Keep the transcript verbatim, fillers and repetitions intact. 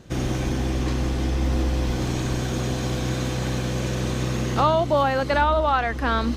Oh boy, look at all the water come.